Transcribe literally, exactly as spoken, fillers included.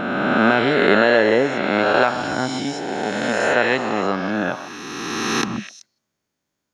Marie est mal à l'aise et parle ainsi, il s'arrête dans un mur.